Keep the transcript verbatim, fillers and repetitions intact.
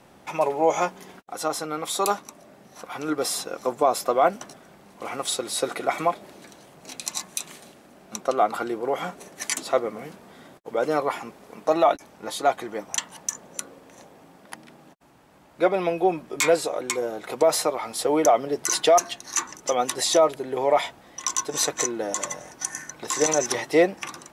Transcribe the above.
أحمر بروحه أساس إن نفصله. راح نلبس قفاز طبعا، وراح نفصل السلك الأحمر، نطلع نخليه بروحه، نسحبه معي، وبعدين راح نطلع الأسلاك البيضاء. قبل ما نقوم بنزع الكباسر راح نسوي له عملية ديسشارج. طبعا الديسشارج اللي هو راح تمسك الاثنين الجهتين